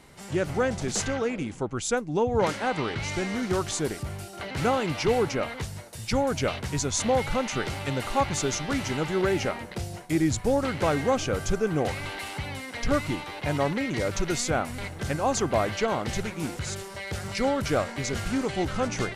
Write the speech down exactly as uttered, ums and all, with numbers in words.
Yet rent is still eighty-four percent lower on average than New York City. nine. Georgia. Georgia is a small country in the Caucasus region of Eurasia. It is bordered by Russia to the north, Turkey and Armenia to the south, and Azerbaijan to the east. Georgia is a beautiful country